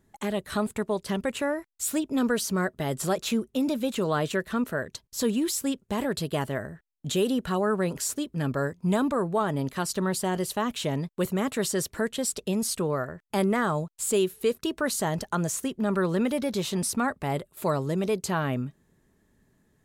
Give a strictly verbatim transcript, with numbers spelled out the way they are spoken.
At a comfortable temperature, Sleep Number Smart Beds let you individualize your comfort so you sleep better together. J D Power ranks Sleep Number number one in customer satisfaction with mattresses purchased in-store. And now, save fifty percent on the Sleep Number Limited Edition Smart Bed for a limited time.